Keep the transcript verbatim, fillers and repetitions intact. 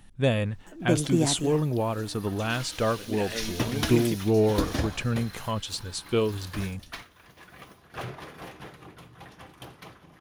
Then, as through the swirling waters of the last dark whirlpool, a dull roar of returning consciousness filled his being.